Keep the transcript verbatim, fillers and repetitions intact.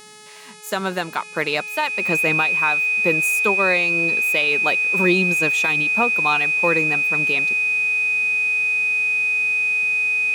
Some of them got pretty upset because they might have been storing, say, like, reams of shiny Pokemon and porting them from game to